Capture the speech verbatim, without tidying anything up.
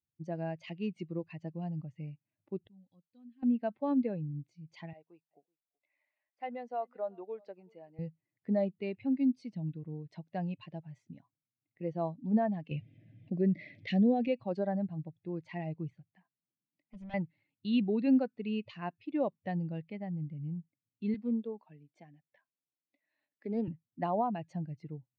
남자가 자기 집으로 가자고 하는 것에 보통 어떤 함의가 포함되어 있는지 잘 알고 있고 살면서 그런 노골적인 제안을 그 나이 때 평균치 정도로 적당히 받아봤으며 그래서 무난하게 혹은 단호하게 거절하는 방법도 잘 알고 있었다. 하지만 이 모든 것들이 다 필요 없다는 걸 깨닫는 데는 일 분도 걸리지 않았다. 그는 나와 마찬가지로